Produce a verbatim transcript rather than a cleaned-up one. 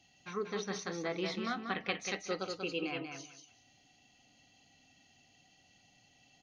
Rutes de senderisme per aquest sector dels Pirineus.